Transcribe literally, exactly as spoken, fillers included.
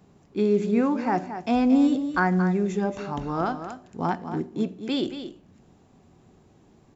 If you have any unusual power, what would it be?